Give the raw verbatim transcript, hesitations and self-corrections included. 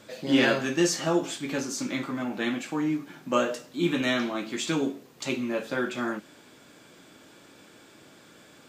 Yeah, know? This helps because it's some incremental damage for you, but even then, like, you're still taking that third turn.